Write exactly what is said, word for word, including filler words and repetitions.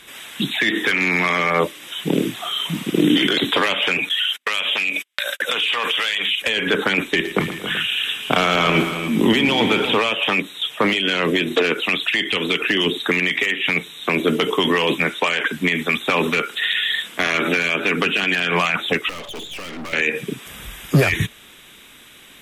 system, uh, Russian, Russian uh, short-range air defense system. Um, we know that Russians familiar with the transcript of the crew's communications on the Baku-Grozny flight admit themselves that uh, the Azerbaijani Airlines aircraft was struck by... Yeah.